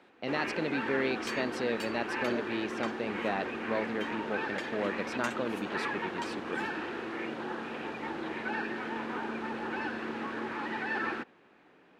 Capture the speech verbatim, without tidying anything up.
And that's going to be very expensive, and that's going to be something that wealthier people can afford. That's not going to be distributed super evenly.